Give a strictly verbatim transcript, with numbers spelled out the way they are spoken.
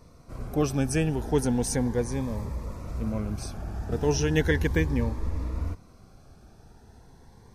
Кожны дзень выходзім у сем гадзінаў і молімся. Это уже некалькі тыдняў.